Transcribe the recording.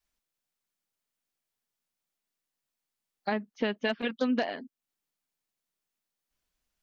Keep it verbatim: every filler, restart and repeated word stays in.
अच्छा अच्छा, फिर तुम द...